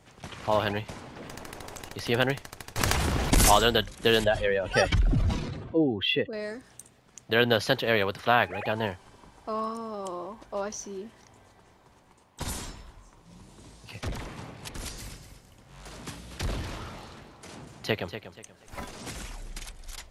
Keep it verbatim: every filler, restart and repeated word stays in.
Follow Henry. You see him, Henry? Oh, they're in the they're in that area. Okay. Oh shit. Where? They're in the center area with the flag, right down there. Oh, oh, I see. Okay. Take him. Take him. Take him. Take him.